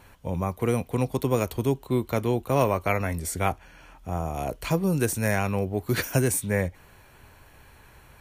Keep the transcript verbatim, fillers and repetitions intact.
まあ、これこの言葉が届くかどうかはわからないんですが、あ多分ですねあの僕がですね